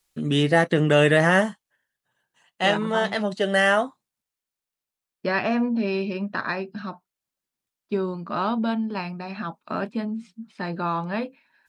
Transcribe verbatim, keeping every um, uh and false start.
Bị ra trường đời rồi hả? Dạ Em, ơ, vâng. em học trường nào? Dạ em thì hiện tại học trường ở bên làng đại học ở trên S Sài Gòn ấy.